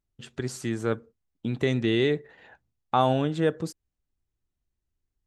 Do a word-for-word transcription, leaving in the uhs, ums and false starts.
A gente precisa entender aonde é possível